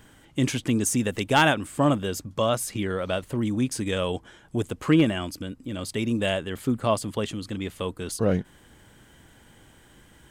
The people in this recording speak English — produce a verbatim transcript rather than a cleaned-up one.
interesting to see that they got out in front of this bus here about three weeks ago with the pre-announcement, you know, stating that their food cost inflation was going to be a focus. Right.